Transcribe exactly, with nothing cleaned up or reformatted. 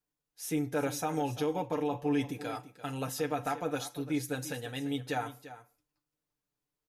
S'interessà molt jove per la política, en la seva etapa d'estudis d'ensenyament mitjà.